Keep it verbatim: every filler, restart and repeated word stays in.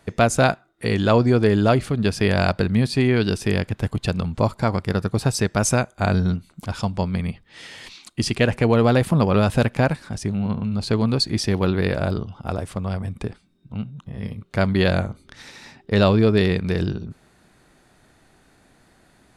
te pasa el audio del iPhone, ya sea Apple Music o ya sea que estés escuchando un podcast o cualquier otra cosa, se pasa al, al HomePod Mini. Y si quieres que vuelva al iPhone, lo vuelves a acercar, así unos segundos, y se vuelve al, al iPhone nuevamente. Eh, cambia el audio de, del...